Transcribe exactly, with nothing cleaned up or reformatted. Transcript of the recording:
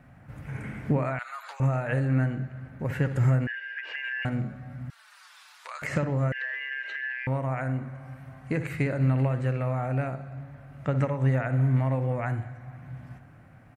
وأعمقها علما وفقها وأكثرها ورعا، يكفي أن الله جل وعلا قد رضي عنهم ورضوا عنه.